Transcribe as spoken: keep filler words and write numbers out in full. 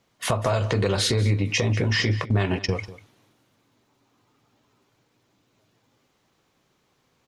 Fa parte della serie di Championship Manager.